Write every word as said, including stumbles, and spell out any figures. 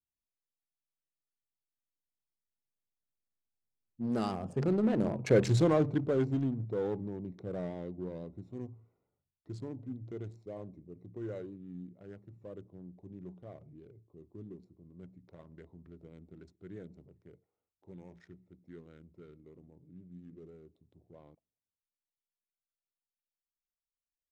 No, secondo me no. Cioè, ci sono altri paesi lì intorno, Nicaragua, che sono, che sono più interessanti perché poi hai, hai a che fare con, con i locali, ecco, e quello secondo me ti cambia completamente l'esperienza perché conosci effettivamente il loro modo di vivere, tutto quanto.